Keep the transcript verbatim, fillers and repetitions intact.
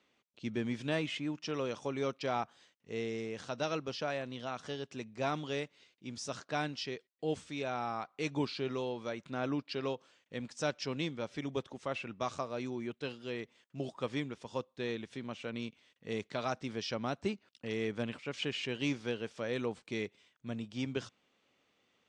כי במבנה האישיות שלו יכול להיות שהחדר הלבשה היה נראה אחרת לגמרי, עם שחקן שאופי האגו שלו וההתנהלות שלו הם קצת שונים, ואפילו בתקופה של בכר היו יותר מורכבים, לפחות לפי מה שאני קראתי ושמעתי, ואני חושב ששרי ורפאלוב כמנהיגים בכלל,